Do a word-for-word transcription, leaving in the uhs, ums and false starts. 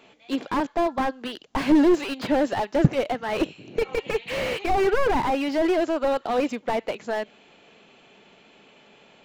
if after one week I lose interest, I'm just gonna M I A. Yeah, you know like I usually also don't always reply text one.